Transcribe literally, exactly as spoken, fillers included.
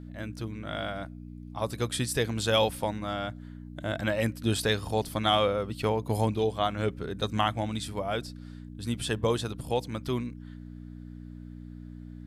En toen uh, had ik ook zoiets tegen mezelf van... Uh, uh, en, en dus tegen God van nou, uh, weet je wel, ik wil gewoon doorgaan. Hup, dat maakt me allemaal niet zoveel uit. Dus niet per se boosheid op God. Maar toen